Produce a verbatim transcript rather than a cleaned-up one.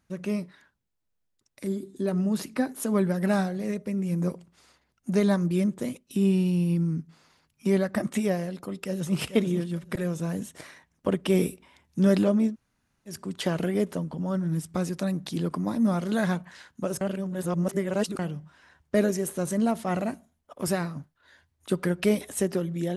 O sea que el- la música se vuelve agradable dependiendo del ambiente y, y de la cantidad de alcohol que hayas ingerido, yo creo, ¿sabes? Porque no es lo mismo escuchar reggaetón como en un espacio tranquilo, como, ay, me va a relajar, vas a reunir, vamos de garage, claro. Pero si estás en la farra, o sea, yo creo que se te olvida